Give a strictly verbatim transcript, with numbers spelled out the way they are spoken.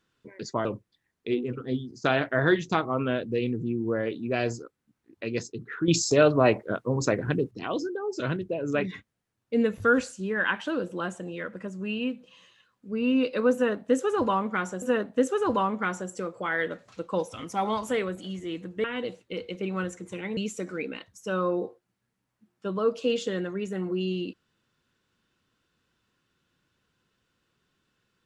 as far as it, it, so I, I heard you talk on the, the interview where you guys, I guess, increased sales like uh, almost like a hundred thousand dollars or a hundred thousand, like in the first year. Actually, it was less than a year because we we it was a this was a long process. A, this was a long process to acquire the, the Cold Stone. So I won't say it was easy. The big, if if anyone is considering, lease agreement. So the location, the reason we